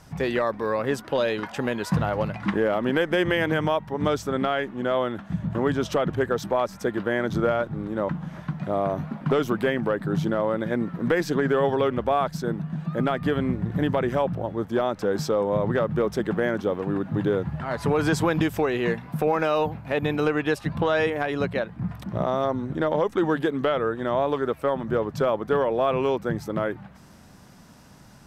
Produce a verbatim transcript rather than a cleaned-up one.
To Yarborough, his play was tremendous tonight, wasn't it? Yeah, I mean, they, they manned him up most of the night, you know, and, and we just tried to pick our spots to take advantage of that. And, you know, uh, those were game breakers, you know, and, and, and basically they're overloading the box and, and not giving anybody help with Deontay. So uh, we got to be able to take advantage of it. We, we did. All right, so what does this win do for you here? four and oh, heading into Liberty District play. How do you look at it? Um, you know, hopefully we're getting better. You know, I'll look at the film and be able to tell, but there were a lot of little things tonight.